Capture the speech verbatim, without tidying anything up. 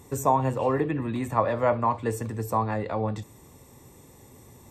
The song has already been released. However, I've not listened to the song. I, I wanted